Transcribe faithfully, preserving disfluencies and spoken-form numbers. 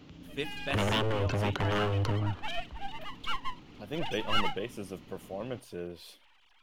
fifth best D L C. I think they, on the basis of performances.